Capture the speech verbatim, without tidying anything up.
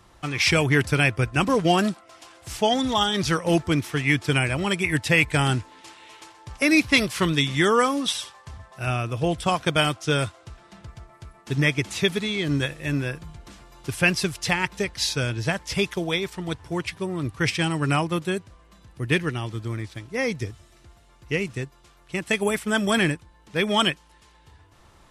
on the show here tonight. But number one, phone lines are open for you tonight. I want to get your take on anything from the Euros, uh, the whole talk about uh, the negativity and the and the defensive tactics. Uh, does that take away from what Portugal and Cristiano Ronaldo did? Or did Ronaldo do anything? Yeah, he did. Yeah, he did. Can't take away from them winning it. They won it.